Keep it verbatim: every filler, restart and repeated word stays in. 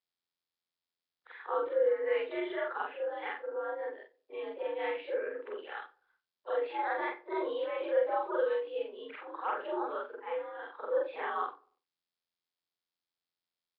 哦，对对对，这是考试跟雅思官的那个电面是不一样。我的天呐，那那你因为这个交互的问题，你重考了这么多次，赔了好多钱了。